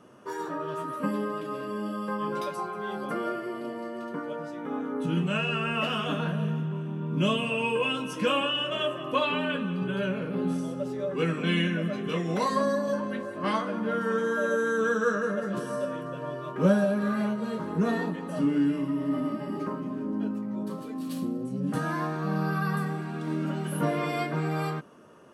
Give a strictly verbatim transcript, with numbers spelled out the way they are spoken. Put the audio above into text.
Tonight, no one's gonna find us. We'll leave the world behind us. Where they come to you.